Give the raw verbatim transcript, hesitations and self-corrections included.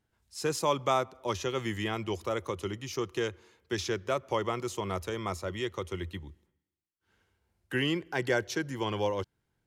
سه سال بعد عاشق ویویان دختر کاتولیکی شد که به شدت پایبند سنت‌های مذهبی کاتولیکی بود. گرین اگرچه دیوانه‌وار عاشق